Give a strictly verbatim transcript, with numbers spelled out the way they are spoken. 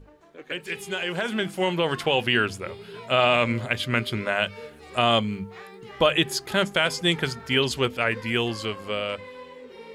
Okay. It's, it's not. It hasn't been formed over twelve years, though. Um, I should mention that. Um, but it's kind of fascinating because it deals with ideals of uh,